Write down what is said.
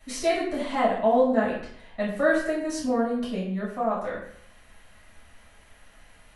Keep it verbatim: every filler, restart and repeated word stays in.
who stayed at the head all night, and first thing this morning came your father.